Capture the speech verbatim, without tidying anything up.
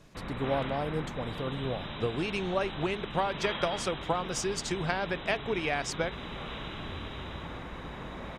to go online in twenty thirty-one. The Leading Light Wind project also promises to have an equity aspect.